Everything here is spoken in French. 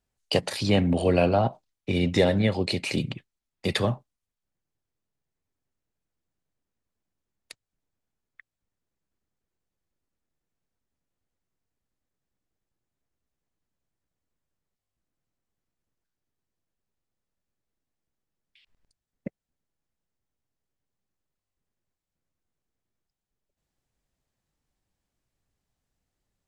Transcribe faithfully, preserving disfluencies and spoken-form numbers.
quatrième Brawlhalla et dernier Rocket League. Et toi?